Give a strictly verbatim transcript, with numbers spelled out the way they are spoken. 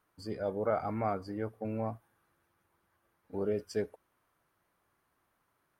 umucuruzi abura amazi yo kunywa uretse kunywa